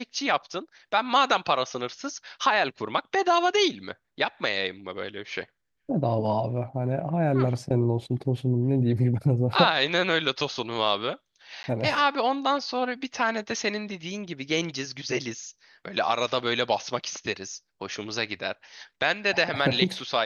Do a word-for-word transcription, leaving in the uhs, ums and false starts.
gerçekçi yaptın. Ben madem para sınırsız, hayal kurmak bedava değil mi? Yapmayayım mı böyle bir şey? Bedava abi. Hani Hı. hayaller senin olsun Tosun'um, ne diyeyim ki ben sana. Aynen öyle Tosunum abi. Hani E abi ondan sonra bir tane de senin dediğin gibi genciz, güzeliz. Böyle arada böyle basmak isteriz. Hoşumuza gider. Bende de hemen Lexus